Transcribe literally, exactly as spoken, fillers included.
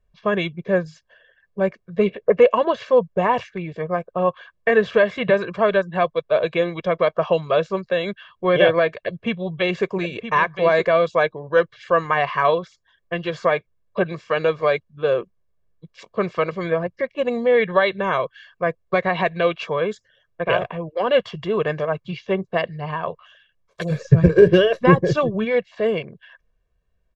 funny because like they they almost feel bad for you. They're like, oh, and especially doesn't it probably doesn't help with the again we talked about the whole Muslim thing where they're Yeah. like people basically People act like I was like ripped from my house and just like put in front of like the put in front of him. They're like, you're getting married right now. Like like I had no choice. Like Yeah. I, I wanted to do it, and they're like, you think that now? And it's like that's a weird thing.